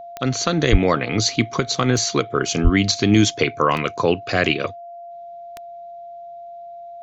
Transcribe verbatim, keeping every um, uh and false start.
On Sunday mornings, he puts on his slippers and reads the newspaper on the cold patio.